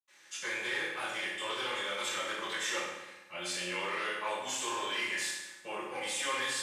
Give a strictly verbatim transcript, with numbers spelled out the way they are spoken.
Suspender al director de la Unidad Nacional de Protección, al señor Augusto Rodríguez, por omisiones